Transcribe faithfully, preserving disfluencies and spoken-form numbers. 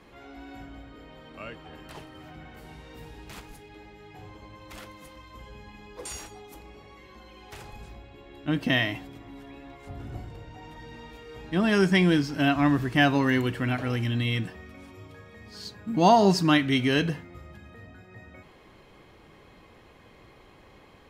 Okay. Okay. The only other thing was uh, armor for cavalry, which we're not really going to need. Walls might be good.